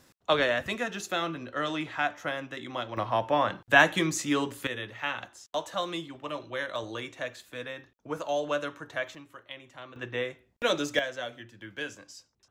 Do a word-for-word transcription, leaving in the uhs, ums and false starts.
Okay, I think I just found an early hat trend that you might want to hop on. Vacuum sealed fitted hats. I'll tell me you wouldn't wear a latex fitted with all weather protection for any time of the day. You know this guy's out here to do business.